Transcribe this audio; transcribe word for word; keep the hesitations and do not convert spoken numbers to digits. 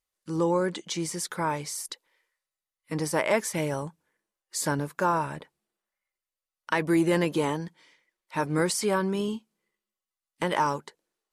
Lord Jesus Christ, and as I exhale, Son of God. I breathe in again, have mercy on me, and out,